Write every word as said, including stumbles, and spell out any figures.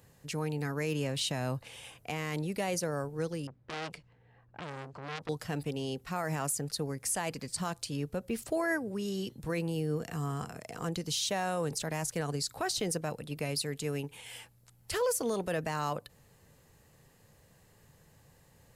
joining our radio show. And you guys are a really big uh, global company powerhouse, and so we're excited to talk to you. But before we bring you uh, onto the show and start asking all these questions about what you guys are doing, tell us a little bit about